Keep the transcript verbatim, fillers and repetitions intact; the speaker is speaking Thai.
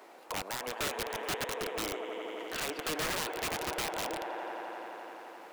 ก่อนหน้านี้ก็ยังเป็นสิ่งดีใครจะไปรู้ว่า